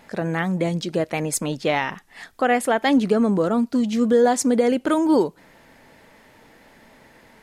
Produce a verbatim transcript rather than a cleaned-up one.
renang, dan juga tenis meja. Korea Selatan juga memborong tujuh belas medali perunggu.